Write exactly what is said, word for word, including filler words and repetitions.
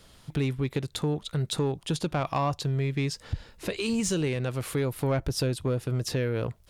I believe we could have talked and talked just about art and movies for easily another three or four episodes worth of material.